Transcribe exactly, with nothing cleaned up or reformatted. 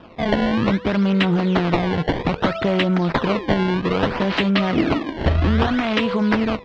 En términos generales, hasta que demostró peligrosa señal. Un día me dijo, mira